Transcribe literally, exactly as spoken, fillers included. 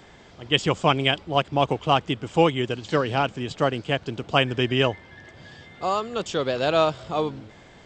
I guess you're finding out, like Michael Clarke did before you, that it's very hard for the Australian captain to play in the B B L. I'm not sure about that. Uh, I would